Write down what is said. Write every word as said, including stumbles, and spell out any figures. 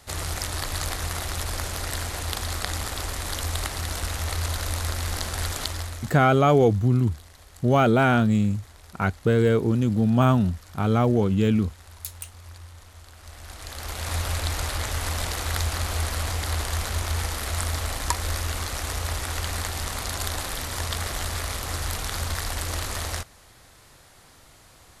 Ìka aláwọ̀ búlù wà láàárín àpẹẹrẹ onígun márùn-ún aláwọ̀ yẹ́lò.